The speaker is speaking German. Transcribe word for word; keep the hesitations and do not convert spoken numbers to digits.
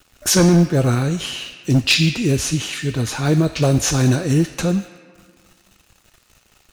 erwachsenen Bereich entschied er sich für das Heimatland seiner Eltern